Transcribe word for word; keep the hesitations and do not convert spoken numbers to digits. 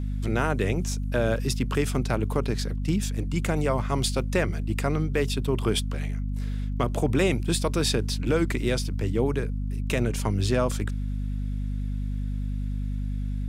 nadenkt, uh, is die prefrontale cortex actief en die kan jouw hamster temmen. Die kan hem een beetje tot rust brengen. Maar het probleem, dus dat is het leuke eerste periode. Ik ken het van mezelf. Ik